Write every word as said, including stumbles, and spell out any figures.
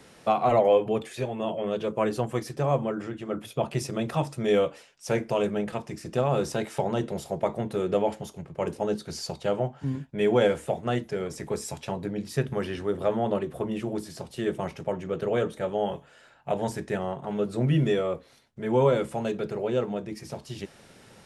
Bah, alors, euh, bon, tu sais, on a, on a déjà parlé cent fois, et cetera. Moi, le jeu qui m'a le plus marqué, c'est Minecraft. Mais euh, c'est vrai que t'enlèves Minecraft, et cetera. euh, C'est vrai que Fortnite, on se rend pas compte. euh, D'abord, je pense qu'on peut parler de Fortnite parce que c'est sorti avant. Mm. Mais ouais, Fortnite, euh, c'est quoi? C'est sorti en deux mille dix-sept. Moi, j'ai joué vraiment dans les premiers jours où c'est sorti. Enfin, je te parle du Battle Royale parce qu'avant, euh, avant, c'était un, un mode zombie. Mais, euh, mais ouais, ouais, Fortnite Battle Royale, moi, dès que c'est sorti,